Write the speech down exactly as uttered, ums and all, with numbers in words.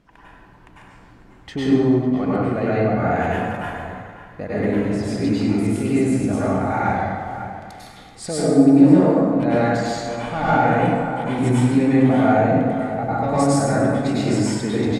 Two, on a fly by, that is reaching skills in our eye. So we know that pi is given by a constant which is straight.